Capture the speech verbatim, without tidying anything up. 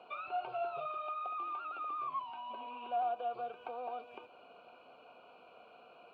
இல்லாதவர் போல்